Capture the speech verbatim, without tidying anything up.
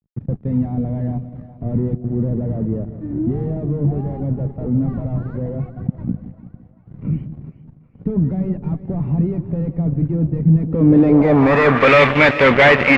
सकते हैं यहाँ लगाया और एक उधर लगा दिया। ये अब हो जाएगा दस साल में बड़ा हो जाएगा। तो गाइज आपको हर एक तरह का वीडियो देखने को मिलेंगे मेरे ब्लॉग में। तो गाइज